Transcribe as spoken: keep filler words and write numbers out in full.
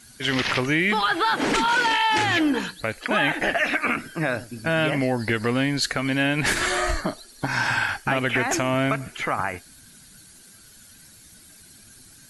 Engaging with Khalid. For the fallen! I think. uh, and yes. More Gibberlings coming in. Not I a good time. But try.